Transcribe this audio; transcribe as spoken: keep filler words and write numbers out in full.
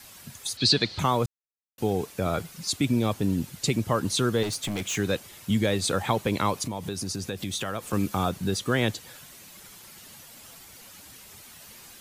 specific policy people uh, speaking up and taking part in surveys to make sure that you guys are helping out small businesses that do start up from uh, this grant.